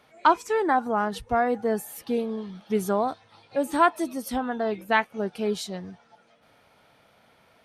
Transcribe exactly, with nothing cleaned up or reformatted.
After an avalanche buried the skiing resort, it was hard to determine the exact location.